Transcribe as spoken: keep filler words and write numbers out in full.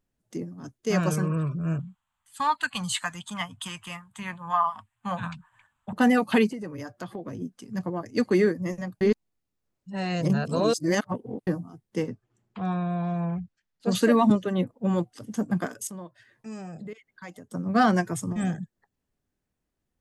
っていうのがあって、やっぱその、うんうんうん、その時にしかできない経験っていうのは、もう、お金を借りてでもやった方がいいっていう、なんかまあ、よく言うよね。なんか、えー、なるほど。そういうのがあって、うん、そ, それは本当に思った。なんか、その、うん、例で書いてあったのが、なんかその、うん